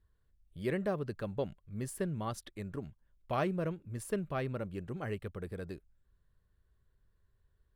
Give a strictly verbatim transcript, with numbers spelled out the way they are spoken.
இரண்டாவது கம்பம் mizzen mast என்றும் பாய்மரம் மிஸ்ஸென் பாய்மரம் என்றும் அழைக்கப்படுகிறது.